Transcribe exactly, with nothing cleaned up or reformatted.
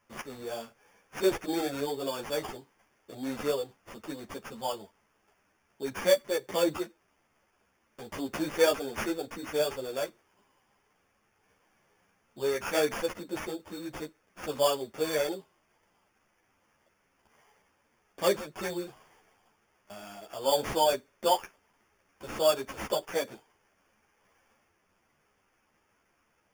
the uh, first community organisation in New Zealand for kiwi tick survival. We tracked that project until two thousand seven, two thousand eight, where it showed fifty percent kiwi tick survival per annum. Project Kiwi, uh, alongside D O C, decided to stop capping.